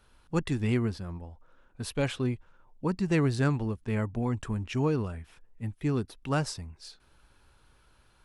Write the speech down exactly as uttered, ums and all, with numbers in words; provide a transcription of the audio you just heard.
What do they resemble? Especially, what do they resemble if they are born to enjoy life and feel its blessings?